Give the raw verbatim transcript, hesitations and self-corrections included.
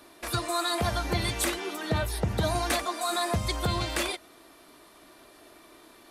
I wanna have a really true love. Don't ever wanna have to go